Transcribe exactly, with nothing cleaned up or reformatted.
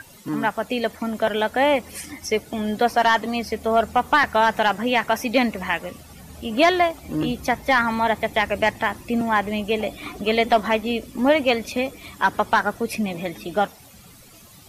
हमरा पति ले फोन करलकै से दोसर आदमी से तोहर पापा का तोरा भैया का एक्सीडेंट भए गेल ई गेले ई चाचा हमारा चाचा के बेटा तीनों आदमी गेले गेले तो भाईजी मर गेल छे आ पापा का कुछ नहीं भेल छी।